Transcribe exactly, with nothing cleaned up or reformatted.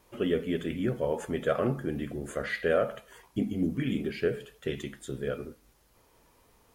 reagierte hierauf mit der Ankündigung, verstärkt im Immobiliengeschäft tätig zu werden.